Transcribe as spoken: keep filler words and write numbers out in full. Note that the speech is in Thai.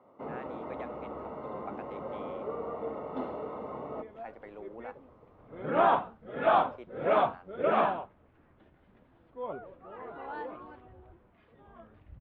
หน้านี้ก็ยังเป็นของตัวปกติดีใครจะไปรู้ล่ะคิดว่า